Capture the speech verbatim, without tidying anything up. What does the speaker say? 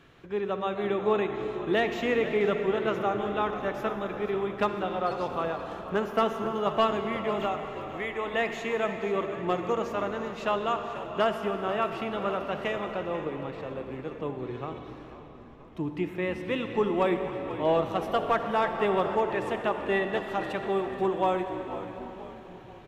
गरी दमा वीडियो गोरे like share के द पूरा कसदानो लाट अक्सर मर गरी वही कम नगरा तो खाया नस्ता सुनो द पार वीडियो दा वीडियो लाइक शेयर हम तो और मरगर सरन इंशाल्लाह दस यो नायाब शीना मदर तखेम कदो गई माशाल्लाह ब्रीडर तो गोरी हां तूती फेस बिल्कुल वाइट और खस्ता पट लाट ते वर्कआउट सेटअप ते लग खर्च को कुल गाड़ी